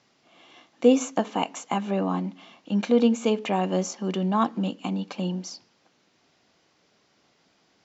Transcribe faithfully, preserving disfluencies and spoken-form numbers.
This affects everyone, including safe drivers who do not make any claims.